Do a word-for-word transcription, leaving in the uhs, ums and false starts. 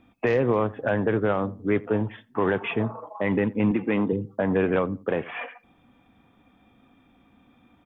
There was underground weapons production and an independent underground press.